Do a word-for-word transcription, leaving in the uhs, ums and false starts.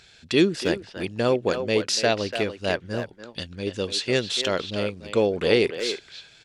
Do think we know what made Sally give that milk and made those hens start laying the gold eggs.